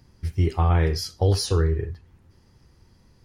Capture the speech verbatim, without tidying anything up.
The eyes ulcerated.